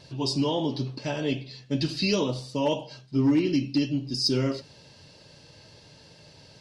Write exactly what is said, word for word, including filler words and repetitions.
It was normal to panic and to feel a thought we really didn't deserve.